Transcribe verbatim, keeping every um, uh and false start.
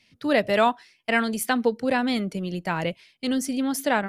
Però erano di stampo puramente militare e non si dimostrarono